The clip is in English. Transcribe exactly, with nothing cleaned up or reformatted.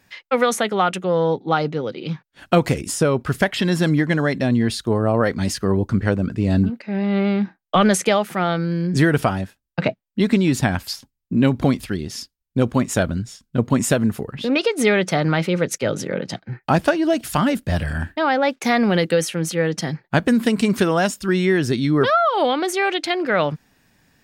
a real psychological liability. Okay, so perfectionism, you're going to write down your score. I'll write my score. We'll compare them at the end. Okay. On a scale from... Zero to five. Okay. You can use halves. No point threes. No point sevens. No point seven fours. We make it zero to ten. My favorite scale is zero to ten. I thought you liked five better. No, I like ten when it goes from zero to ten. I've been thinking for the last three years that you were... No, I'm a zero to ten girl.